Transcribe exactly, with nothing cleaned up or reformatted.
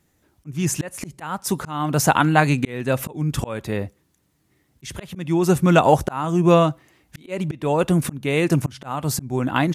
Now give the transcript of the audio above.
und wie es letztlich dazu kam, dass er Anlagegelder veruntreute. Ich spreche mit Josef Müller auch darüber, wie er die Bedeutung von Geld und von Statussymbolen einschätzt